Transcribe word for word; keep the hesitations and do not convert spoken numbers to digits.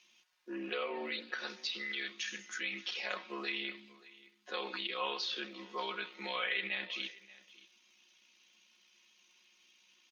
Lowry continued to drink heavily, though he also devoted more energy